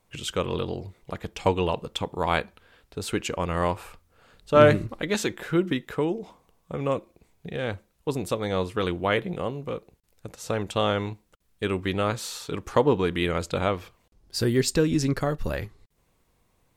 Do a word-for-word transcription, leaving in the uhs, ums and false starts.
You've just got a little, like a toggle up the top right to switch it on or off. So mm-hmm. I guess it could be cool. I'm not, yeah, it wasn't something I was really waiting on, but at the same time, it'll be nice. It'll probably be nice to have. So you're still using CarPlay?